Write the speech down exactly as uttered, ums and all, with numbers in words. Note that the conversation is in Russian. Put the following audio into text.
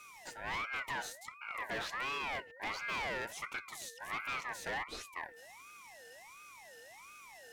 знаменитость важнее, важнее все-таки в жизни сообщества.